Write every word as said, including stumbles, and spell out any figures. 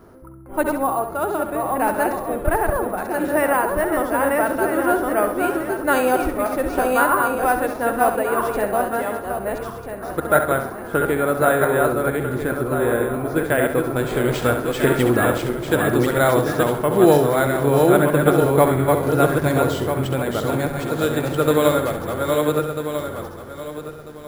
Chodziło o to, żeby razem współpracować, że razem możemy bardzo dużo zrobić. No i oczywiście trzeba uważać na wodę i oszczędzać ją. W spektaklach wszelkiego rodzaju, ja do takich dzisiaj cytuję muzykę i to tutaj się myślę świetnie udało. Świetnie to zagrało z całą fabułą, elementem rozrywkowym wokół nawet najmłodszych, myślę najbardziej. Myślę, że zadowolony bardzo, wielolowo też zadowolony bardzo.